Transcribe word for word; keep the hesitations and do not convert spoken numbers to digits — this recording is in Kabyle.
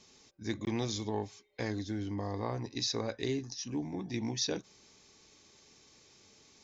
Deg uneẓruf, agdud merra n Isṛayil ttlummun di Musa akked Haṛun.